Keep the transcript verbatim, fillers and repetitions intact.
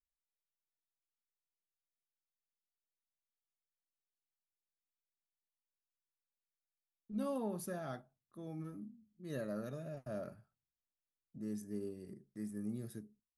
No, o sea, como, mira, la verdad, desde, desde niño